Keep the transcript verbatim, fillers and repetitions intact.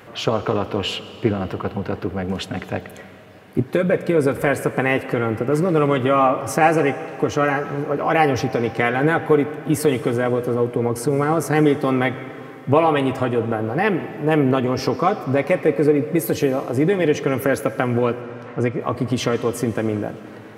sarkalatos pillanatokat mutattuk meg most nektek. Itt többet kihozott Verstappen egy körön, tehát azt gondolom, hogy a százalékos arány, vagy arányosítani kellene, akkor itt iszonyú közel volt az autó maximumához, Hamilton meg valamennyit hagyott benne. Nem, nem nagyon sokat, de kettő közül itt biztos, hogy az időmérős körön Verstappen volt, az, aki kisajtolt szinte mindent.